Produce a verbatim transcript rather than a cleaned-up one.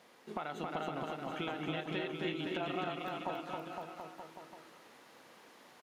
para soprano, clarinete y guitarra.